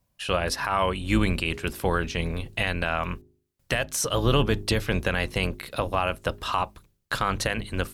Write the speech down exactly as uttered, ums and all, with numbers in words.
contextualize how you engage with foraging. And um, that's a little bit different than I think a lot of the pop content in the